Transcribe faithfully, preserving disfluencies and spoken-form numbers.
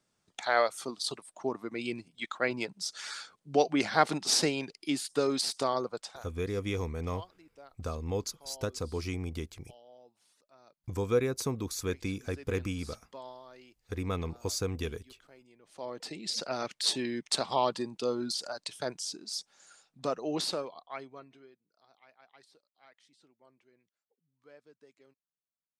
powerful sort of quarter of a million Ukrainians. What we haven't seen is those style of attacks. A veria v jeho meno, dal moc stať sa Božími deťmi. Vo veriacom Duch Svätý aj prebýva. Rímanom osem deväť.